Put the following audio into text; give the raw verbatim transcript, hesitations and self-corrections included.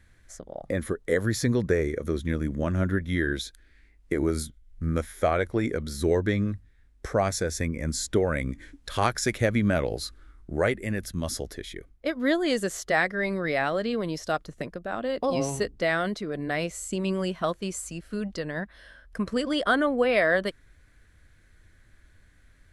And for every single day of those nearly one hundred years, it was methodically absorbing, processing, and storing toxic heavy metals right in its muscle tissue. It really is a staggering reality when you stop to think about it. Oh. You sit down to a nice, seemingly healthy seafood dinner, completely unaware that